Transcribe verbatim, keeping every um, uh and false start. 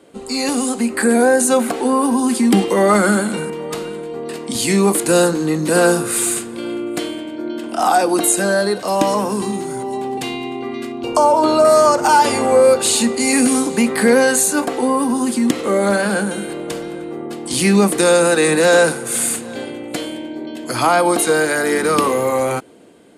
You because of who you are. You have done enough. I would tell it all. Oh Lord, I worship you because of who you are. You have done enough. I will tell it all.